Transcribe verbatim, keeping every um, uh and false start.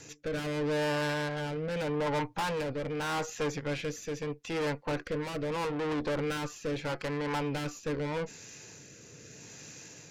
Speravo che almeno il mio compagno tornasse, si facesse sentire in qualche modo, non lui tornasse, cioè che mi mandasse comunque